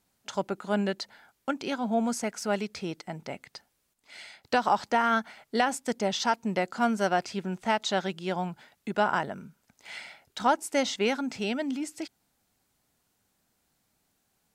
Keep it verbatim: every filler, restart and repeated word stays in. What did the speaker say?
Truppe gründet und ihre Homosexualität entdeckt. Doch auch da lastet der Schatten der konservativen Thatcher-Regierung über allem. Trotz der schweren Themen liest sich